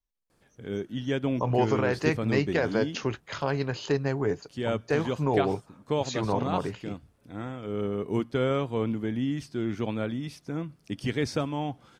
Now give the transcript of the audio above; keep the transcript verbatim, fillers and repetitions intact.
Euh, il y a donc euh, Stefano Belli qui a plusieurs car- cordes à son arc, hein, euh, auteur, novelliste, journaliste, et qui récemment